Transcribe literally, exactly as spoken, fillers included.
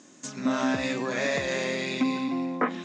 my way.